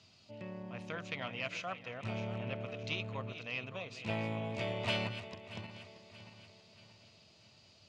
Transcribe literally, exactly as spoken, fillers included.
My third finger on the F sharp there, and up with a D chord with an A in the bass.